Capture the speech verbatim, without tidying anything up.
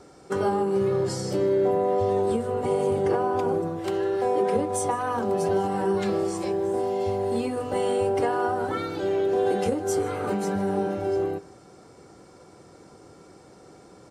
Last, you make up the good times last. You make up the good times last.